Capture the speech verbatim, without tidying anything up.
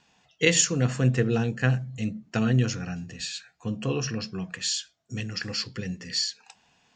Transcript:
Es una fuente blanca en tamaños grandes, con todos los bloques, menos los suplentes.